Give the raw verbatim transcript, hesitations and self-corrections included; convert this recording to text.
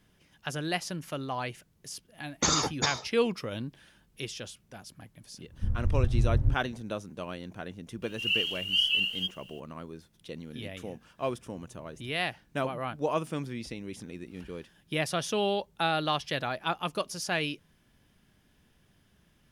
as a lesson for life, and if you have children, it's just, that's magnificent. Yeah. And apologies, I, Paddington doesn't die in Paddington two, but there's a bit where he's in, in trouble, and I was genuinely yeah, traum- yeah. I was traumatized. Yeah, now, quite right. What other films have you seen recently that you enjoyed? Yes, I saw uh, Last Jedi. I, I've got to say,